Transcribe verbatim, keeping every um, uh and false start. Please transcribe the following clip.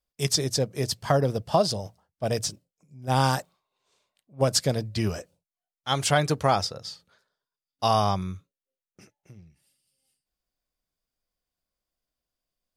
it's, it's a, it's part of the puzzle, but it's not what's going to do it. I'm trying to process. Um,